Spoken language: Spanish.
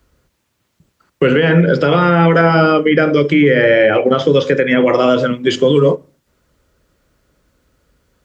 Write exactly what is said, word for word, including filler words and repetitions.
Pues bien, estaba ahora mirando aquí eh, algunas fotos que tenía guardadas en un disco duro